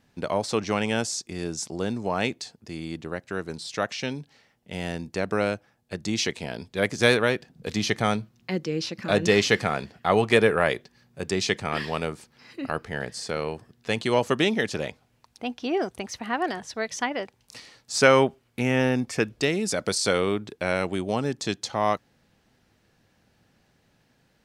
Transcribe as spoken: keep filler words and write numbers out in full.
And also joining us is Lynn White, the Director of Instruction, and Deborah Adeshakhan. Did I say it right? Adeshakhan? Adeshakhan. Adeshakhan. I will get it right. Adeshakhan, one of our parents. So thank you all for being here today. Thank you. Thanks for having us. We're excited. So in today's episode, uh, we wanted to talk